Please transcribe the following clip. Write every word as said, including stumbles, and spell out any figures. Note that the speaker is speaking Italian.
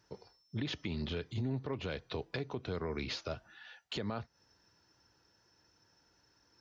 li spinge in un progetto ecoterrorista chiamato